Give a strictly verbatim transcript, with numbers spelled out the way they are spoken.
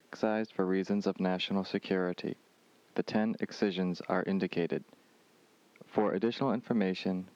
excised for reasons of national security. The ten excisions are indicated. For additional information,